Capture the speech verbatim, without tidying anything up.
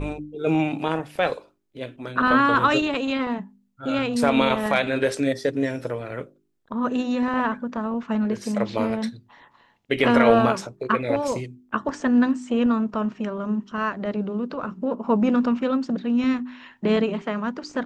film Marvel yang kemarin Ah, oh konser-konser iya iya. Iya ah, iya sama iya. Final Destination yang terbaru. Oh iya, aku tahu Final Itu serem banget Destination. sih. Bikin Eh, trauma satu aku generasi. aku seneng sih nonton film, Kak. Dari dulu tuh aku hobi nonton film sebenarnya. Dari S M A tuh sering